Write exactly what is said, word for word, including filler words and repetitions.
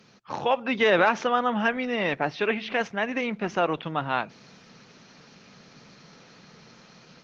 خب دیگه بحث منم همینه. پس چرا هیچ کس ندیده این پسر رو تو محل؟